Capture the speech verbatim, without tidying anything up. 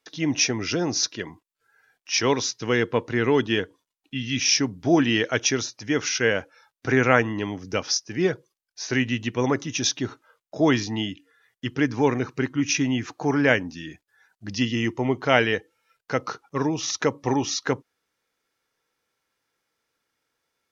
таким, чем женским, черствая по природе и еще более очерствевшая при раннем вдовстве среди дипломатических козней и придворных приключений в Курляндии, где ею помыкали, как русско-прусско